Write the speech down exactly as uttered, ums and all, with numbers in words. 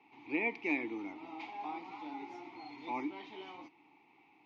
Rate क्या है डोरा का? पाँच सौ चालीस। और